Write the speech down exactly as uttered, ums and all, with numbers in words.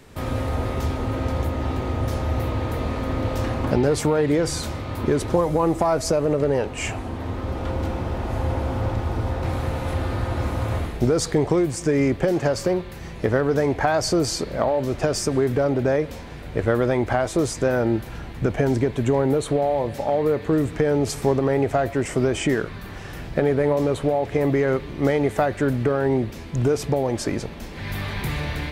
And this radius is zero point one five seven of an inch. This concludes the pin testing. If everything passes, all the tests that we've done today, if everything passes, then the pins get to join this wall of all the approved pins for the manufacturers for this year. Anything on this wall can be manufactured during this bowling season.